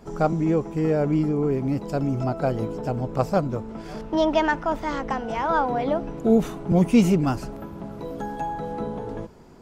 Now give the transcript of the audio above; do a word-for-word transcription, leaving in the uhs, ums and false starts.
Los cambios que ha habido en esta misma calle que estamos pasando. ¿Y en qué más cosas ha cambiado, abuelo? Uf, muchísimas.